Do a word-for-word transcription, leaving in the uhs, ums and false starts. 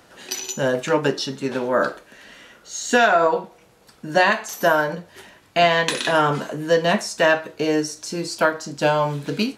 The drill bit should do the work. So that's done. And um, the next step is to start to dome the beef